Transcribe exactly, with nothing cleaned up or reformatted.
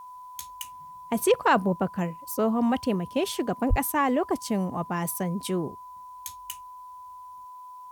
Atiku Abubakar, tsohon mataimakin shugaban ƙasa lokacin Obasanjo.